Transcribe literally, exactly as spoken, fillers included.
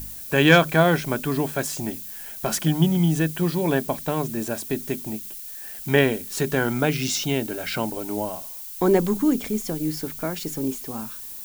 D'ailleurs, Cage m'a toujours fasciné, parce qu'il minimisait toujours l'importance des aspects techniques. Mais c'était un magicien de la chambre noire. On a beaucoup écrit sur Yusuf Karsh et son histoire.